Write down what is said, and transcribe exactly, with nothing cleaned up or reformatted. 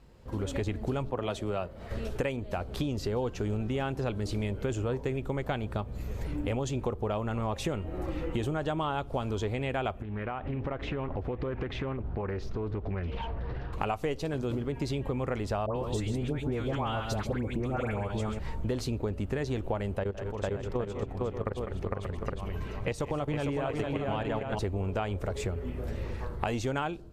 Los que circulan por la ciudad treinta, quince, ocho y un día antes al vencimiento de su suerte técnico-mecánica, hemos incorporado una nueva acción y es una llamada cuando se genera la primera infracción o fotodetección por estos documentos. A la fecha, en el dos mil veinticinco, hemos realizado seis mil llamadas que han permitido una renovación del cincuenta y tres y el cuarenta y ocho por ciento de los documentos respectivos. Esto con la finalidad de que no haya una segunda infracción. Adicional,